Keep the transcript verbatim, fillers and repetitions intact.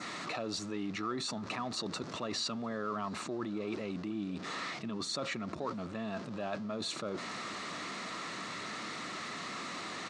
because the Jerusalem Council took place somewhere around forty-eight A D, and it was such an important event that most folks